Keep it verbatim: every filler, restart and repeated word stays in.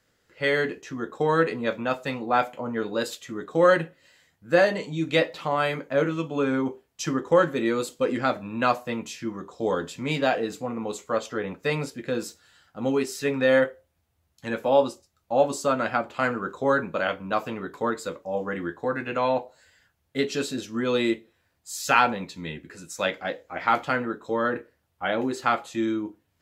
paired to record and you have nothing left on your list to record, then you get time out of the blue to record videos, but you have nothing to record. To me, that is one of the most frustrating things, because I'm always sitting there, and if all of, all of a sudden I have time to record, but I have nothing to record because I've already recorded it all, it just is really saddening to me, because it's like I, I have time to record, I always have to